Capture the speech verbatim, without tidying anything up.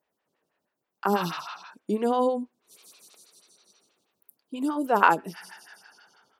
ah, you know, you know that